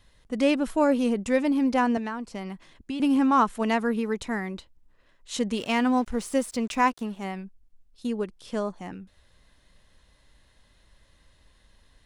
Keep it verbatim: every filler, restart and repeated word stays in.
The day before he had driven him down the mountain, beating him off whenever he returned. Should the animal persist in tracking him, he would kill him.